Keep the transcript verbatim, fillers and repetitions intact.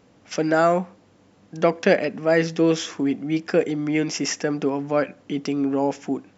for now doctor advise those with weaker immune system to avoid eating raw food